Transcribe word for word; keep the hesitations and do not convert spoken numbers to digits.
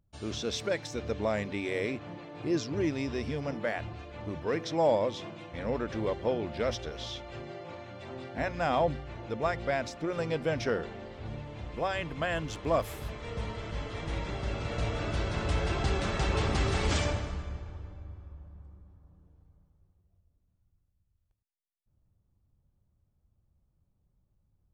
who suspects that the blind D A is really the human bat who breaks laws in order to uphold justice. And now, the Black Bat's thrilling adventure, Blind Man's Bluff.